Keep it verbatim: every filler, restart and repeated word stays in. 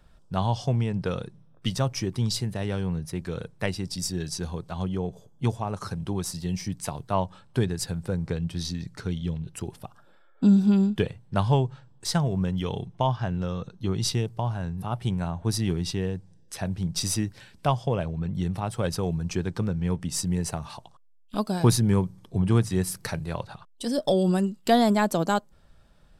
然后后面的比较决定现在要用的这个代谢机制了之后，然后又又花了很多的时间去找到对的成分跟就是可以用的做法。嗯哼，对。然后像我们有包含了有一些包含发品啊，或是有一些产品，其实到后来我们研发出来之后，我们觉得根本没有比市面上好 ，OK， 或是没有，我们就会直接砍掉它。就是我们跟人家走到